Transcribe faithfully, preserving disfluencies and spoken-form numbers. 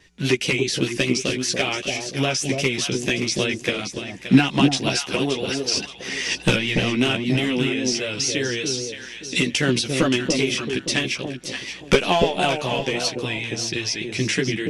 the case with things like Scotch, less the case with things like, uh, not much less, but a little less, uh, you know, not nearly as uh, serious in terms of fermentation potential. But all alcohol basically is, is a contributor